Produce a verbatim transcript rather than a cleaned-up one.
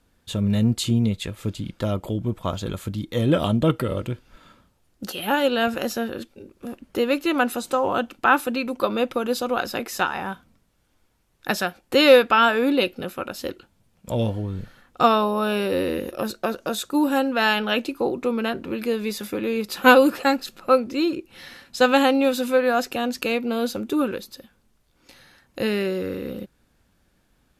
som en anden teenager, fordi der er gruppepres, eller fordi alle andre gør det. Ja, eller altså, det er vigtigt, at man forstår, at bare fordi du går med på det, så er du altså ikke sejrer. Altså, det er jo bare ødelæggende for dig selv. Overhovedet. Og, øh, og, og, og skulle han være en rigtig god dominant, hvilket vi selvfølgelig tager udgangspunkt i, så vil han jo selvfølgelig også gerne skabe noget, som du har lyst til. Øh,